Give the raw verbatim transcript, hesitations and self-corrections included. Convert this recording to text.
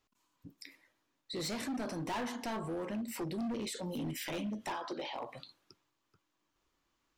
Ze zeggen dat een duizendtal woorden voldoende is om je in een vreemde taal te behelpen.